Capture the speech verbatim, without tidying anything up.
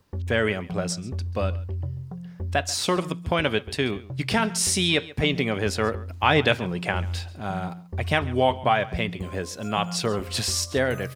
very unpleasant, but that's sort of the point of it too. You can't see a painting of his, or I definitely can't. Uh, I can't walk by a painting of his and not sort of just stare at it